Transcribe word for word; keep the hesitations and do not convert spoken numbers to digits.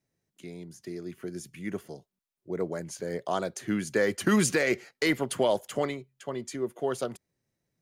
games daily for this beautiful Widow Wednesday on a Tuesday. Tuesday, April twelfth, twenty twenty-two. Of course, I'm